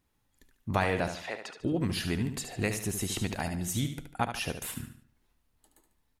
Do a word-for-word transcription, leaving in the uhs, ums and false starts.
Weil das Fett oben schwimmt, lässt es sich mit einem Sieb abschöpfen.